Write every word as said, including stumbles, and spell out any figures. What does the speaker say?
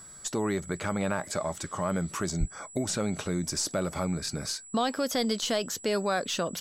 Story of becoming an actor after crime and prison also includes a spell of homelessness. Michael attended Shakespeare workshops